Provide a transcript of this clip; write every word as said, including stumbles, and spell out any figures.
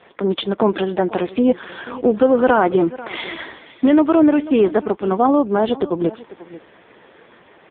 з помічником президента Росії у Белграді. Міноборони Росії запропонувало обмежити публікацію.